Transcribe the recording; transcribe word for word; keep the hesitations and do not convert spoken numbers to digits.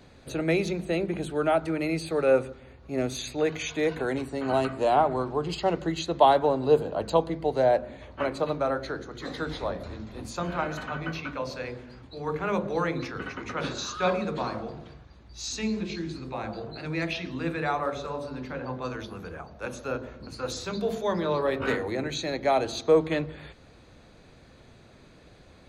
It's an amazing thing because we're not doing any sort of, you know, slick shtick or anything like that. We're, we're just trying to preach the Bible and live it. I tell people that when I tell them about our church, what's your church like? And, and sometimes tongue-in-cheek I'll say, well, we're kind of a boring church. We try to study the Bible, sing the truths of the Bible, and then we actually live it out ourselves and then try to help others live it out. That's the, that's the simple formula right there. We understand that God has spoken.